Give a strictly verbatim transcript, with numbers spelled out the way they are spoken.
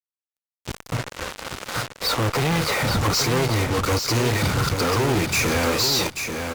Смотреть последние богатыри вторую часть.